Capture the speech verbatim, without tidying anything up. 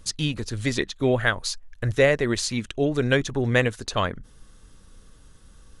was eager to visit Gore House, and there they received all the notable men of the time.